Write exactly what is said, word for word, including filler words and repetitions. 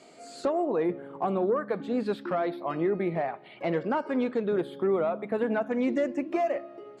solely on the work of Jesus Christ on your behalf. And there's nothing you can do to screw it up because there's nothing you did to get it.